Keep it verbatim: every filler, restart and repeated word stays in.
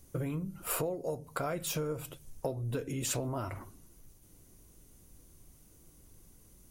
Wyn folop kitesurft op de Iselmar.